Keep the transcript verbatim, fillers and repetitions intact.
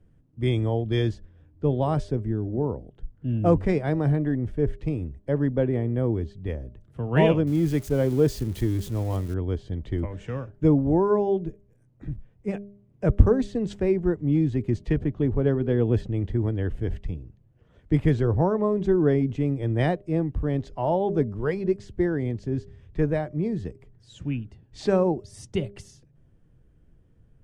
being old is the loss of your world. Mm. Okay, I'm one hundred fifteen. Everybody I know is dead. For real? All the music that I listen to is no longer listened to. Oh, sure. The world, yeah, a person's favorite music is typically whatever they're listening to when they're fifteen. Because their hormones are raging, and that imprints all the great experiences to that music. Sweet. So sticks.